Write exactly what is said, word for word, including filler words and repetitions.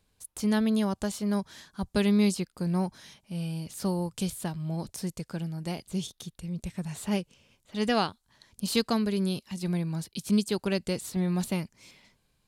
ちなみに私の Apple Music の、えー、総決算もついてくるので、ぜひ聞いてみてください。それではにしゅうかんぶりに始まります。いちにち遅れてすみません。